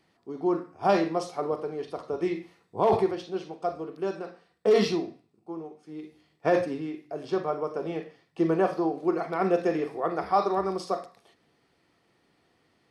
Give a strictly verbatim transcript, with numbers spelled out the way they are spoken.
ويقول هاي المصلحة الوطنية تقتضي، وهو كيفاش نجم نقدموا لبلادنا. اجوا نكونوا في هذه الجبهة الوطنية كما ناخذوا، نقول احنا عندنا تاريخ وعندنا حاضر وعندنا مستقبل.